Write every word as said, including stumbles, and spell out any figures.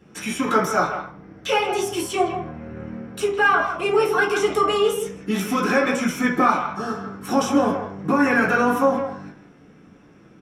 Discussion comme ça. Quelle discussion? Tu parles, et moi il faudrait que je t'obéisse? Il faudrait, mais tu le fais pas. Franchement, Boy a l'air d'un enfant.